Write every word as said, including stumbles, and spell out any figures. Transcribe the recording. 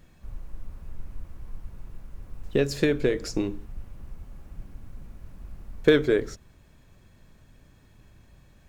Jetzt Fehlplexen. Fehlplex.